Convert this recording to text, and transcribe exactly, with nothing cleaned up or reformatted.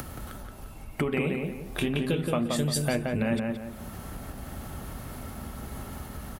Today, clinical functions at National